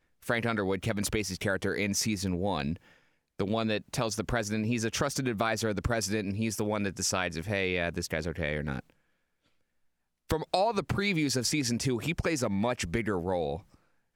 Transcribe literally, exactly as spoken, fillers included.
Frank Underwood, Kevin Spacey's character in season one, the one that tells the president he's a trusted advisor of the president, and he's the one that decides if, hey, uh, this guy's okay or not. From all the previews of season two, he plays a much bigger role